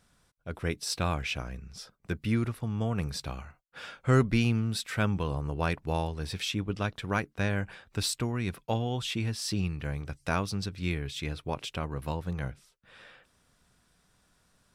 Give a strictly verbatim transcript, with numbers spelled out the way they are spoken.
A great star shines, the beautiful morning star. Her beams tremble on the white wall as if she would like to write there the story of all she has seen during the thousands of years she has watched our revolving earth.